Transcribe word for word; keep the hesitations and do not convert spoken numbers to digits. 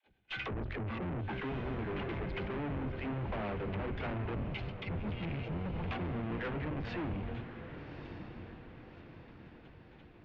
Steam cloud and nighttime whatever you can see.